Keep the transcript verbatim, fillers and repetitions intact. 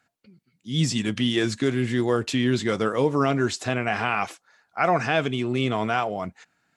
easy to be as good as you were two years ago. Their over-unders ten and a half. I don't have any lean on that one.